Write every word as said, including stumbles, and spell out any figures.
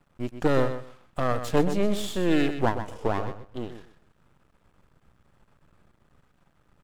一个呃曾经是网团，嗯，